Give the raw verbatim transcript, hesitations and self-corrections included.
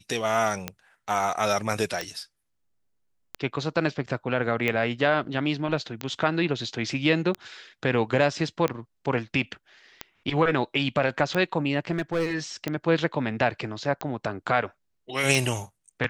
te van a, a dar más detalles. Qué cosa tan espectacular, Gabriela. Ahí ya, ya mismo la estoy buscando y los estoy siguiendo, pero gracias por, por el tip. Y bueno, y para el caso de comida, ¿qué me puedes, qué me puedes recomendar? Que no sea como tan caro. Bueno,